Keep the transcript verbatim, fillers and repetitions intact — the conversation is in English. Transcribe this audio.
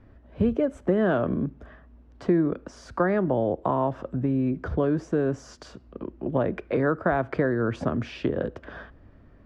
he gets them to scramble off the closest, like, aircraft carrier or some shit.